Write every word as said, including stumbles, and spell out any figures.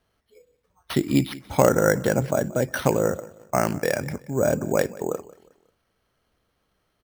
To each part are identified by color armband: red, white, blue.